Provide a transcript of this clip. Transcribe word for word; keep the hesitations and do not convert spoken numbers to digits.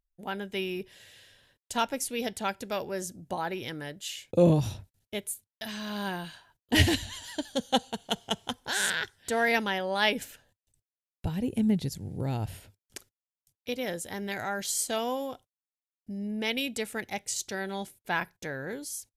one of the topics we had talked about was body image. Oh, it's uh, story of my life. Body image is rough. It is. And there are so many different external factors